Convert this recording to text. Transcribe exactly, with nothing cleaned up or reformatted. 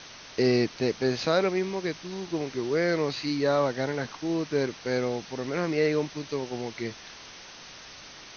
eh, te, pensaba lo mismo que tú, como que bueno, sí, ya bacán en la scooter, pero por lo menos a mí llegó un punto como que